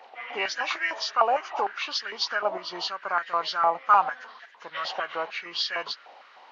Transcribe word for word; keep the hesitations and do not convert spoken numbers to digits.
Tiesneši paliek tukšas, līdz televīzijas operators zāli pamet, kad noskaidrot šīs sēdes